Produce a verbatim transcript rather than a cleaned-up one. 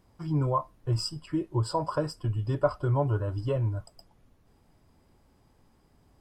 Provinoy est situé au centre-est du département de la Vienne.